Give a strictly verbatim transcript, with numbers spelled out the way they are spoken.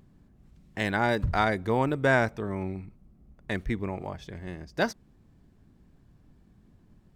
and I I go in the bathroom and people don't wash their hands. That's